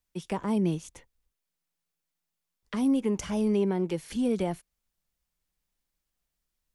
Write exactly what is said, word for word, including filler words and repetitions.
sich geeinigt. Einigen Teilnehmern gefiel der